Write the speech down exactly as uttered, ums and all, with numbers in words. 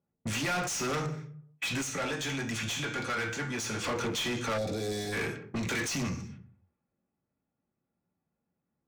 viață și despre alegerile dificile pe care trebuie să le facă cei care întrețin